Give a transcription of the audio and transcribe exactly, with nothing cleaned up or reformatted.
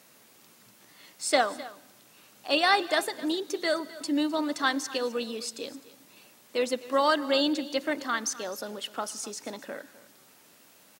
So, A I doesn't need to build to move on the timescale we're used to. There's a broad range of different timescales on which processes can occur.